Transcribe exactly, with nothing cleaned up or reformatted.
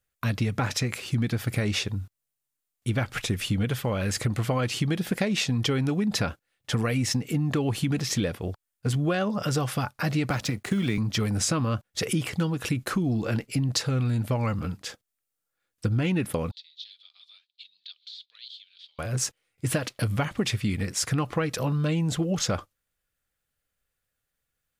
Adiabatic humidification. Evaporative humidifiers can provide humidification during the winter to raise an indoor humidity level, as well as offer adiabatic cooling during the summer to economically cool an internal environment. The main advantage over other in-duct spray humidifiers is that evaporative units can operate on mains water.